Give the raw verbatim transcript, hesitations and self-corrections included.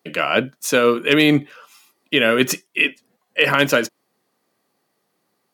God. So, I mean, you know, it's, it, hindsight's